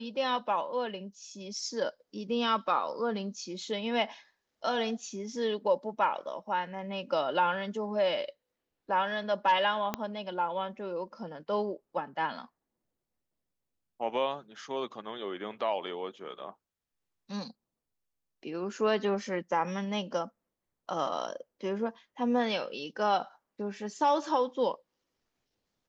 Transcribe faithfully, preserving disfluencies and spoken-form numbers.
一定要保恶灵骑士，一定要保恶灵骑士，因为恶灵骑士如果不保的话，那那个狼人就会，狼人的白狼王和那个狼王就有可能都完蛋了。好吧，你说的可能有一定道理，我觉得。嗯，比如说就是咱们那个，呃，比如说他们有一个就是骚操作，